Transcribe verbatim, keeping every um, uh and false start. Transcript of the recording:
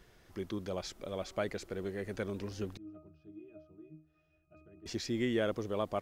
L'amplitud de l'espai que esperem que aquest era un dels objectius d'aconseguir, assolir. Esperem que així sigui i ara doncs, ve la part